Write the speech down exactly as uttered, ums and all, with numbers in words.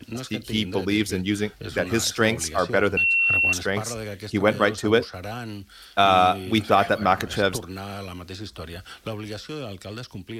he, he believes in using that his strengths are better than strengths. He went right to it. Uh, we thought that Makhachev's